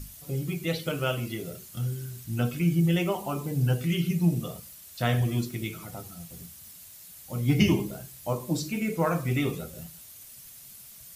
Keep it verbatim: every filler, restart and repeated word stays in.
कहीं भी टेस्ट करवा लीजिएगा, नकली ही मिलेगा और मैं नकली ही दूंगा, चाहे मुझे उसके लिए घाटा खाना पड़े। और यही होता है, और उसके लिए प्रोडक्ट डिले हो जाता है।